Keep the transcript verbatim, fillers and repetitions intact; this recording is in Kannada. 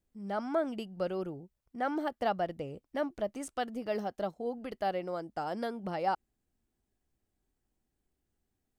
ನಮ್ ಅಂಗ್ಡಿಗ್ ಬರೋರು ನಮ್ ಹತ್ರ ಬರ್ದೇ ನಮ್ ಪ್ರತಿಸ್ಪರ್ಧಿಗಳ್ ಹತ್ರ ಹೋಗ್ಬಿಡ್ತಾರೇನೋ ಅಂತ ನಂಗ್ ಭಯ.